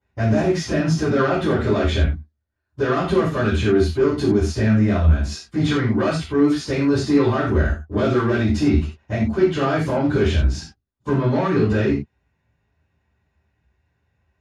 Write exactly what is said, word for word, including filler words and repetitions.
and that extends to their outdoor collection. Their outdoor furniture is built to withstand the elements, featuring rust-proof stainless steel hardware, weather-ready teak, and quick-dry foam cushions. For Memorial Day,